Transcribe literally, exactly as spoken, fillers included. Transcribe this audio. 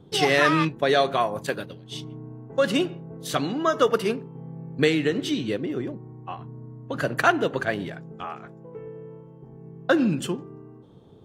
千不要搞这个东西，不听，什么都不听，美人计也没有用啊，不肯看都不看一眼啊，摁住。